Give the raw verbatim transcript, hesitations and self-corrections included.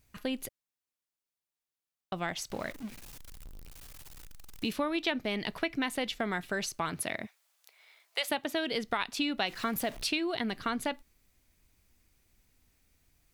athletes of our sport. Before we jump in, a quick message from our first sponsor. This episode is brought to you by Concept two and the Concept